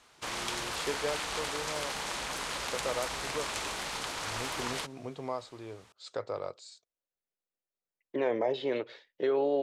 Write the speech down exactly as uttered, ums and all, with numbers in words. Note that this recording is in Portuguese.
E chegar também na Cataratas do Iguaçu. Muito, muito, muito massa ali, os cataratas. Não, imagino. Eu